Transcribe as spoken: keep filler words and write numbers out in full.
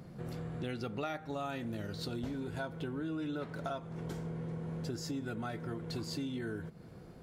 There's a black line there, so you have to really look up to see the micro, to see your